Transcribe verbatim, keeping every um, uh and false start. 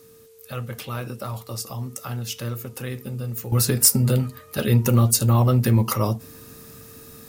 Er bekleidet auch das Amt eines stellvertretenden Vorsitzenden der Internationalen Demokratischen